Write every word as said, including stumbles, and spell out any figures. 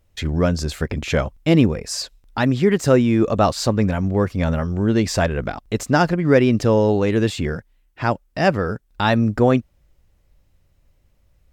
who runs this freaking show. Anyways, I'm here to tell you about something that I'm working on that I'm really excited about. It's not going to be ready until later this year. However, I'm going